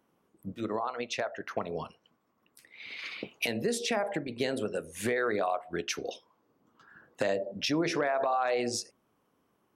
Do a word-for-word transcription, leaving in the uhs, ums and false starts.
Deuteronomy chapter twenty-one. And this chapter begins with a very odd ritual that Jewish rabbis